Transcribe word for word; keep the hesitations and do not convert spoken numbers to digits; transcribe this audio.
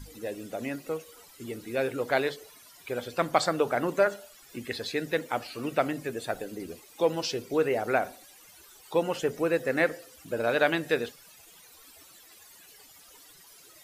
y de ayuntamientos y entidades locales que las están pasando canutas y que se sienten absolutamente desatendidos. ¿Cómo se puede hablar? ¿Cómo se puede tener verdaderamente después